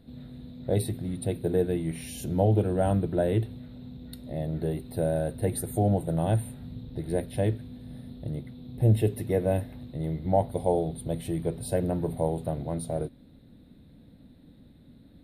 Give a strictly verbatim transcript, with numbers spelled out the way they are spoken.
Basically, you take the leather, you mold it around the blade, and it uh, takes the form of the knife, the exact shape, and you pinch it together and you mark the holes. Make sure you've got the same number of holes down one side of